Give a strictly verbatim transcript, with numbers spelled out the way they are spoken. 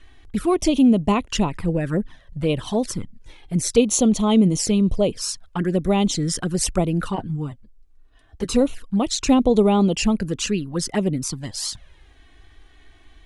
Before taking the backtrack, however, they had halted and stayed some time in the same place, under the branches of a spreading cottonwood. The turf, much trampled around the trunk of the tree, was evidence of this.